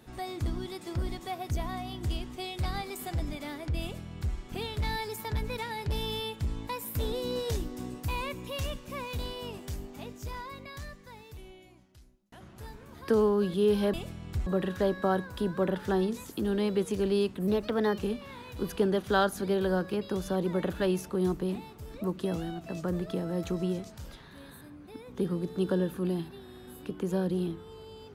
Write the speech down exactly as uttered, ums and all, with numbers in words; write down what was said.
पल दूर दूर बह जाएंगे फिर नाल समंदरा दे, फिर नाल समंदरा दे असी ऐथे खड़े है जाना पड़े। तो ये है बटरफ्लाई पार्क की बटरफ्लाईज। इन्होंने बेसिकली एक नेट बना के उसके अंदर फ्लावर्स वगैरह लगा के तो सारी बटरफ्लाईज को यहाँ पे वो किया हुआ है, मतलब बंद किया हुआ है जो भी है। देखो कितनी कलरफुल है, कितनी सारी हैं।